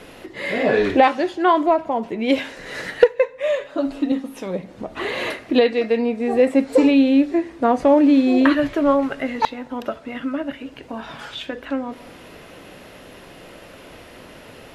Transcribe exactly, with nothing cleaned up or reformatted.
Hey. La dusch non doit compter. On tenir sur bon. Puis là, Jayden il disait ses petits livres dans son lit. Allô tout le monde, euh, je viens d'endormir Madrick. Oh, je fais tellement